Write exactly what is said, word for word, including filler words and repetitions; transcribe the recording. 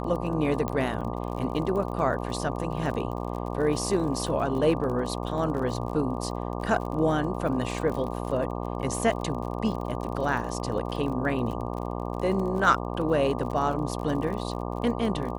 looking near the ground and into a cart for something heavy, for he soon saw a laborer's ponderous boots cut one from the shriveled foot and set to beat at the glass till it came raining, then knocked away the bottom splinters and entered,